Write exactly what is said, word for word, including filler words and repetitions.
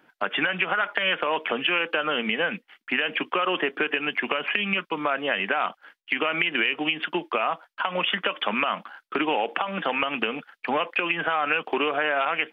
지난주 하락장에서 견조했다는 의미는 비단 주가로 대표되는 주간 수익률뿐만이 아니라 기관 및 외국인 수급과 향후 실적 전망, 그리고 업황 전망 등 종합적인 사안을 고려해야 하겠습니다.